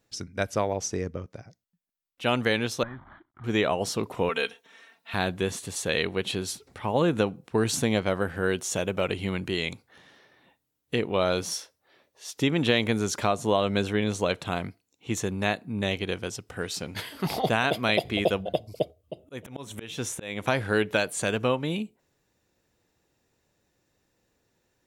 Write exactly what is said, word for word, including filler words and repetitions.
That's all I'll say about that. John Vanderslice, who they also quoted, had this to say, which is probably the worst thing I've ever heard said about a human being. It was, Stephen Jenkins has caused a lot of misery in his lifetime. He's a net negative as a person. That might be the like the most vicious thing. If I heard that said about me,